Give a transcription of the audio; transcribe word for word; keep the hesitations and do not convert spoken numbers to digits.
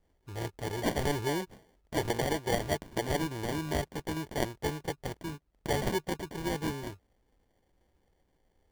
मैं कर रहा हूँ तो हमारे ग्राहक हमारी नई मार्केटिंग कैंपेन के प्रति कैसी प्रतिक्रिया देंगे?